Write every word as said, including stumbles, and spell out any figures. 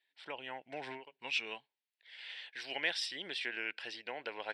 Florian, bonjour. Bonjour. Je vous remercie, Monsieur le Président, d'avoir